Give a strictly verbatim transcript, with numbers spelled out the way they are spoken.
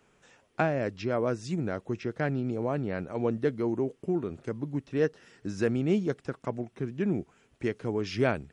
ئایا جیاوازی و ناکۆچیەکانی نێوانیان ئەوەندە گەورە و قوڵن کە بگوترێت زەمینەی یەکتر قبولکردن و پێکەوە ژیان